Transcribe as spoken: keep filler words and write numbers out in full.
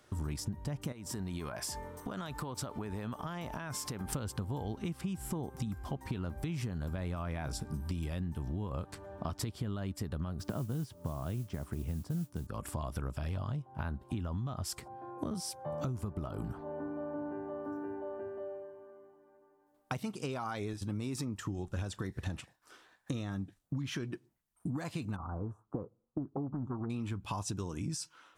of recent decades in the U S. When I caught up with him, I asked him first of all if he thought the popular vision of A I as the end of work, articulated amongst others by Geoffrey Hinton, the godfather of A I, and Elon Musk, was overblown. I think A I is an amazing tool that has great potential, and we should recognize that it opens a range of possibilities